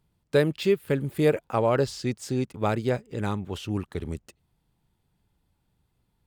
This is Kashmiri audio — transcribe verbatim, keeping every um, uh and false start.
تٔمۍ چھِ فلم فیئر ایوارڈس سۭتۍ سۭتۍ واریاہ انعام وصوٗل کٔرمٕتۍ۔